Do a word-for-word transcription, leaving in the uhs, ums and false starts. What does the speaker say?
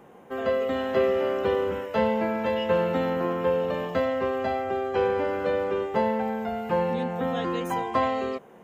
Yun po ba guys, so may